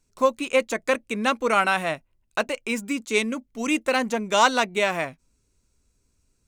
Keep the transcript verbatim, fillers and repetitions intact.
ਦੇਖੋ ਕਿ ਇਹ ਚੱਕਰ ਕਿੰਨਾ ਪੁਰਾਣਾ ਹੈ ਅਤੇ ਇਸ ਦੀ ਚੇਨ ਨੂੰ ਪੂਰੀ ਤਰ੍ਹਾਂ ਜੰਗਾਲ ਲੱਗ ਗਿਆ ਹੈ।